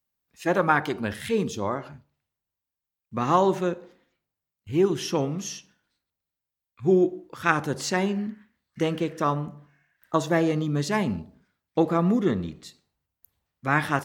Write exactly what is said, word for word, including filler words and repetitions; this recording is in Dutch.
Verder maak ik me geen zorgen. Behalve, heel soms, hoe gaat het zijn, denk ik dan, als wij er niet meer zijn? Ook haar moeder niet. Waar gaat